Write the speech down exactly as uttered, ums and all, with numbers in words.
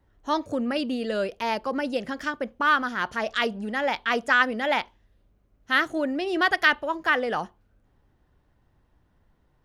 ห้องคุณไม่ดีเลยแอร์ก็ไม่เย็นข้างๆเป็นป้ามหาภัยไออยู่นั่นแหละไอจามอยู่นั่นแหละฮะคุณไม่มีมาตรการป้องกันเลยเหรอ